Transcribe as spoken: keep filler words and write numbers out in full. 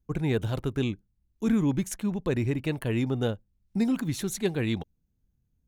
റോബോട്ടിന് യഥാർത്ഥത്തിൽ ഒരു Rubik's cube പരിഹരിക്കാൻ കഴിയുമെന്ന് നിങ്ങൾക്ക് വിശ്വസിക്കാൻ കഴിയുമോ?